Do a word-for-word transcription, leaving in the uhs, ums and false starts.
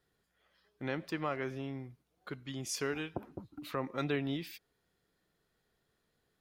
An empty magazine could be inserted from underneath.